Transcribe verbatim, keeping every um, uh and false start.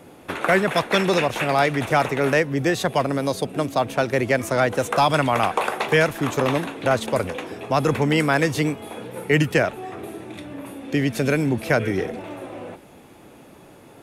കഴിഞ്ഞ പത്തൊൻപത് വർഷങ്ങളായി വിദ്യാർത്ഥികളുടെ വിദേശ പഠനമെന്ന സ്വപ്നം സാക്ഷാത്കരിക്കാൻ സഹായിച്ച സ്ഥാപനമാണ് ഫെയർ ഫ്യൂച്ചർ എന്നും രാജ് പറഞ്ഞു. Mathrubhumi managing editor P V ചന്ദ്രൻ മുഖ്യാതിഥിയായി.